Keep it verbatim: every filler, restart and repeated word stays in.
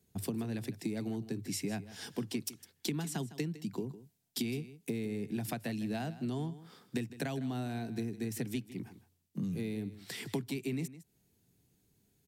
las formas de la afectividad como autenticidad. Porque ¿qué más auténtico que eh, la fatalidad, ¿no?, del trauma de, de ser víctima? Mm. Eh, porque en este